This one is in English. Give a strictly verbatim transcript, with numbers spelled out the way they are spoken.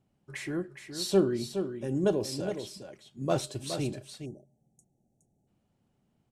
Berkshire, Surrey, Surrey and Middlesex, and Middlesex must have, must seen, have it. seen it.